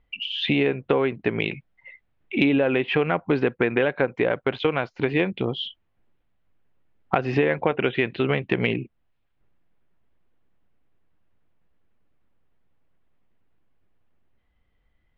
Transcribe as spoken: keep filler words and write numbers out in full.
ciento veinte mil. Y la lechona, pues depende de la cantidad de personas, trescientos. Así serían cuatrocientos veinte mil.